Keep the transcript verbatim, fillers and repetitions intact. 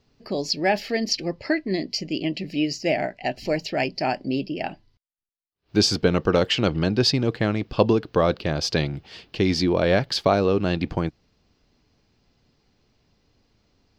articles referenced or pertinent to the interviews there at forthright dot media. This has been a production of Mendocino County Public Broadcasting, K Z Y X Philo ninety point